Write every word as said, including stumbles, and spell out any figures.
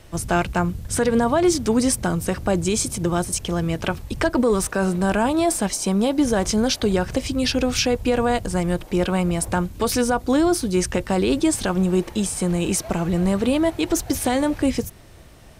старта. Соревновались в двух дистанциях по десять и двадцать километров. И, как было сказано ранее, совсем не обязательно, что яхта, финишировавшая первая, займет первое место. После заплыва судейская коллегия сравнивает истинное исправленное время и по специальным коэффициентам